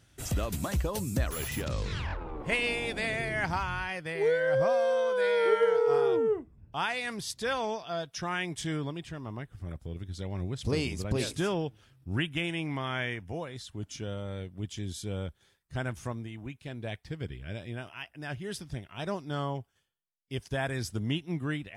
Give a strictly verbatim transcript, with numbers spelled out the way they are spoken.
It's the Mike O'Mara Show. Hey there, hi there, Woo! Ho there. Uh, I am still uh, trying to, let me turn my microphone up a little bit because I want to whisper. Please, please. I'm still regaining my voice, which uh, which is uh, kind of from the weekend activity. I, you know, I, now here's the thing. I don't know if that is the meet and greet